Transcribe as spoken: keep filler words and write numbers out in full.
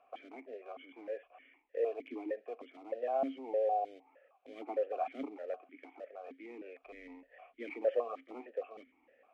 es el equivalente, pues ahora ya es un a través de la sarna, la típica sarna de piel, que, y al final son los parásitos, son